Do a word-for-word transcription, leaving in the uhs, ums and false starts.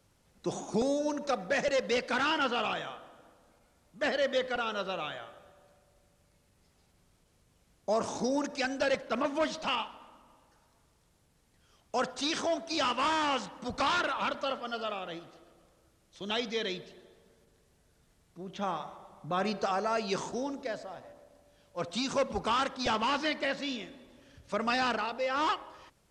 तो खून का बहरे बेकरार नजर आया, बहरे बेकरार नजर आया, और खून के अंदर एक तमव्वुज था, और चीखों की आवाज, पुकार हर तरफ नजर आ रही थी, सुनाई दे रही थी। पूछा बारी ताला ये खून कैसा है और चीखों पुकार की आवाजें कैसी हैं? फरमाया राबिया